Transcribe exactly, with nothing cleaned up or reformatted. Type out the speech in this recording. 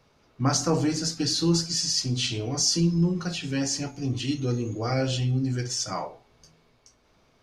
Mas talvez as pessoas que se sentiam assim nunca tivessem aprendido a linguagem universal.